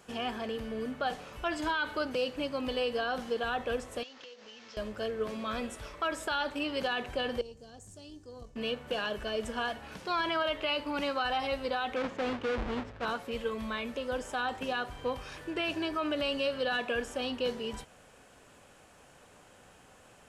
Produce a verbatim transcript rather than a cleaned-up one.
है हनीमून पर, और जहां आपको देखने को मिलेगा विराट और सई के बीच जमकर रोमांस, और साथ ही विराट कर देगा सई को अपने प्यार का इजहार। तो आने वाला ट्रैक होने वाला है विराट और सई के बीच काफ़ी रोमांटिक, और साथ ही आपको देखने को मिलेंगे विराट और सई के बीच